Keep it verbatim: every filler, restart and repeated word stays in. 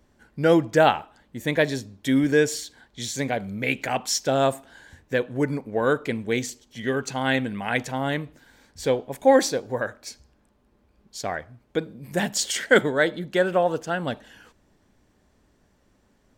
No duh. You think I just do this? You just think I make up stuff that wouldn't work and waste your time and my time? So, of course it worked. Sorry, but that's true, right? You get it all the time. Like,